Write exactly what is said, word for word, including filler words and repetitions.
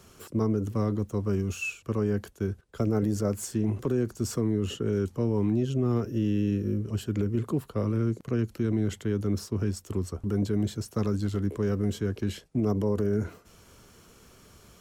Mamy dwa gotowe już projekty kanalizacji. Projekty są już Połom Niżna i osiedle Wilkówka, ale projektujemy jeszcze jeden w Suchej Strudze. Będziemy się starać, jeżeli pojawią się jakieś nabory